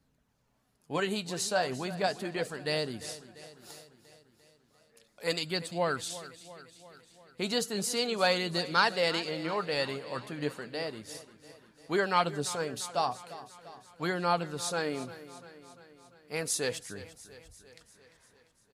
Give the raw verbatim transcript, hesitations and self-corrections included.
What did he just say? We've got two different daddies. And it gets worse. He just insinuated that my daddy and your daddy are two different daddies. We are not of the same stock. We are not of the same ancestry.